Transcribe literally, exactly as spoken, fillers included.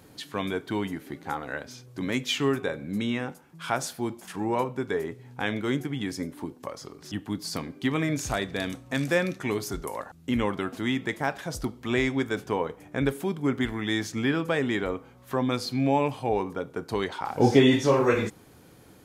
from the two Eufy cameras. To make sure that Mia has food throughout the day, I'm going to be using food puzzles. You put some kibble inside them and then close the door. In order to eat, the cat has to play with the toy and the food will be released little by little from a small hole that the toy has. Okay, it's already